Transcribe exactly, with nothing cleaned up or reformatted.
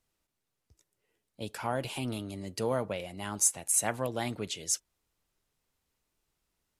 A card hanging in the doorway announced that several languages